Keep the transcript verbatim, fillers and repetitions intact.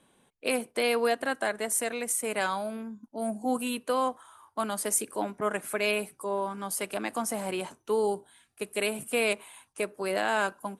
Este, voy a tratar de hacerle será un, un juguito o no sé si compro refresco, no sé qué me aconsejarías tú, qué crees que, que pueda con-